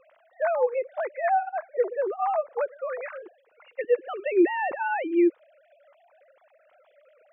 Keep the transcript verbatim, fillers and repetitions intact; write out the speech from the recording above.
No, it's like, uh, oh, what's going on? Is it something bad? Uh, you